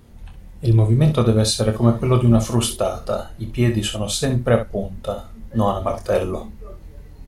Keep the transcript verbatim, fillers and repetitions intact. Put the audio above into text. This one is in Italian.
Il movimento deve essere come quello di una frustata, i piedi sono sempre a punta, non a martello.